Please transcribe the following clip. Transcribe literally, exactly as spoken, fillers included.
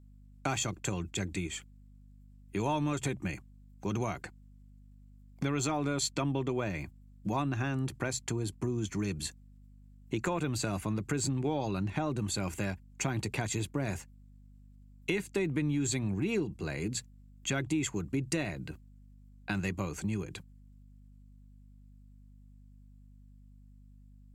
Ashok told Jagdish. "You almost hit me. Good work." The Rosalda stumbled away, one hand pressed to his bruised ribs. He caught himself on the prison wall and held himself there, trying to catch his breath. If they'd been using real blades, Jagdish would be dead, and they both knew it.